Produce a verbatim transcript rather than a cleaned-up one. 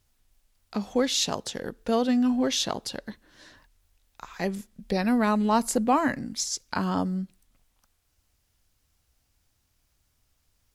a horse shelter, building a horse shelter. I've been around lots of barns. Um,